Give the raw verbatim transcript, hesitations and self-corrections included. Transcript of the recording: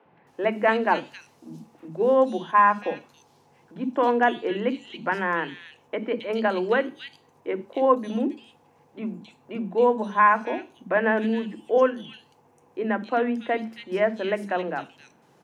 leggal ngal goobu haako gittongal e lekki banane ete engal wari e koobi mum ɗi ɗi goobu haako bananuuji olɗi ina pawi kadi yeeso leggal ngal